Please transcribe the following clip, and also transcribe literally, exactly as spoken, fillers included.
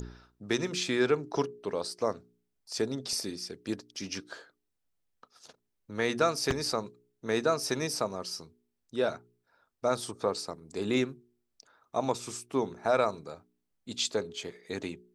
Benim şiirim kurttur aslan, seninkisi ise bir cıcık. Meydan seni san meydan seni sanarsın. Ya ben susarsam deliyim ama sustuğum her anda içten içe eriyim.